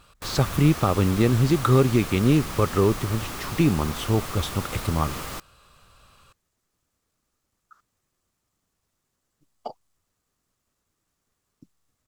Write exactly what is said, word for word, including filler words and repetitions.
سفری پابندین ہنزِ غیر یقینی بڈروو تہنٛد چھُٹی منسوخ گژھنُک احتمال۔